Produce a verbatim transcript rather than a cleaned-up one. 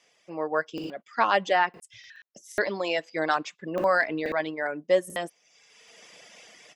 and we're working on a project. Certainly, if you're an entrepreneur and you're running your own business,